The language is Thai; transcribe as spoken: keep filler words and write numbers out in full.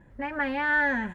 ได้ไหมอ่ะ